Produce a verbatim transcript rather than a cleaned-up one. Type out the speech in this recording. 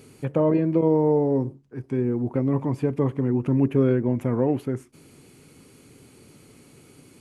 He estado viendo, este, buscando unos conciertos que me gustan mucho de Guns N' Roses.